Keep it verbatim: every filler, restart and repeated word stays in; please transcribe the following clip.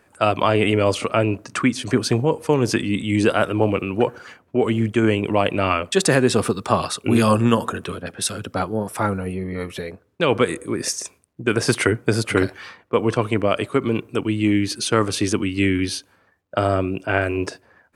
Um, I get emails and tweets from people saying, what phone is it you use at the moment and what, what are you doing right now? Just to head this off at the pass, mm. we are not going to do an episode about what phone are you using. No, but it, it's, this is true. This is true. Okay. But we're talking about equipment that we use, services that we use, um, and